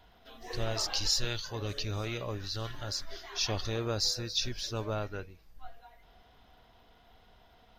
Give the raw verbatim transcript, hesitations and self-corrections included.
تا از کیسه خوراکیهای آویزان از شاخه بسته چیپس را برداری.